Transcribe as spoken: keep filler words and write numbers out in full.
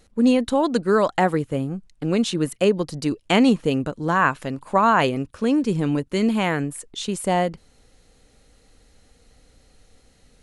When he had told the girl everything, and when she was able to do anything but laugh and cry and cling to him with thin hands, she said,